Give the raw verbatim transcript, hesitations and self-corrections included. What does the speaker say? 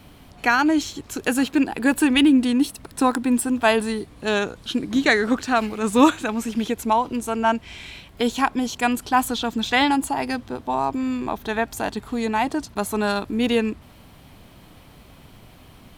gar nicht, zu, also ich bin gehört zu den wenigen, die nicht zugeblieben sind, weil sie äh, schon Giga geguckt haben oder so, da muss ich mich jetzt mouten, sondern ich habe mich ganz klassisch auf eine Stellenanzeige beworben, auf der Webseite Q United, was so eine Medien...